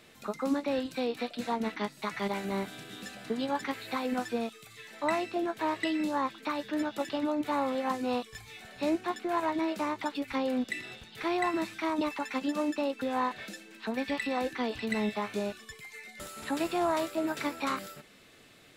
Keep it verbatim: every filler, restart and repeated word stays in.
ここまでいい成績がなかったからな。次は勝ちたいのぜ。お相手のパーティーには悪タイプのポケモンが多いわね。先発はワナイダーとジュカイン。控えはマスカーニャとカビゴンで行くわ。それじゃ試合開始なんだぜ。それじゃお相手の方。